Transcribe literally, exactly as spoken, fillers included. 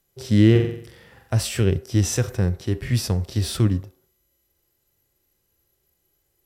qui est assuré, qui est certain, qui est puissant, qui est solide.